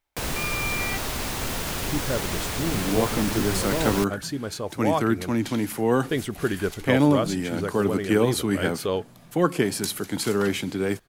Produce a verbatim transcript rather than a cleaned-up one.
Keep having this dream. Welcome to this October twenty-third, twenty twenty-four. Things are pretty difficult panel for us. of the uh, Court of Appeals. We right? have so, four cases for consideration today.